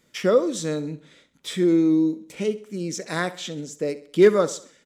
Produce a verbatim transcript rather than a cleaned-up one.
chosen to take these actions that give us